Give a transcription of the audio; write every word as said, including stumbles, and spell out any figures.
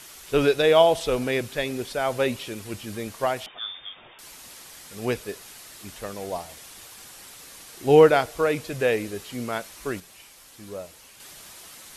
so that they also may obtain the salvation which is in Christ, and with it, eternal life. Lord, I pray today that you might preach to us.